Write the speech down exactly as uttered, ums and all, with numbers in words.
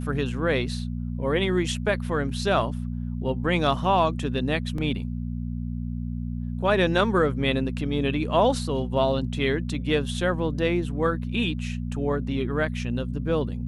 for his race or any respect for himself will bring a hog to the next meeting. Quite a number of men in the community also volunteered to give several days' work each toward the erection of the building.